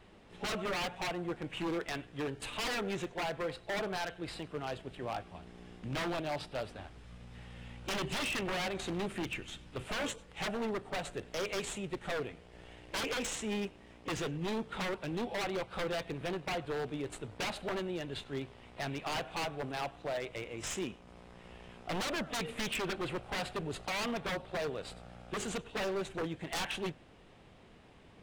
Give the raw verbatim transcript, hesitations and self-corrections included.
plug your iPod in your computer, and your entire music library is automatically synchronized with your iPod. No one else does that. In addition, we're adding some new features. The first, heavily requested, A A C decoding. A A C is a new, a new audio codec invented by Dolby. It's the best one in the industry, and the iPod will now play A A C. Another big feature that was requested was on-the-go playlist. This is a playlist where you can actually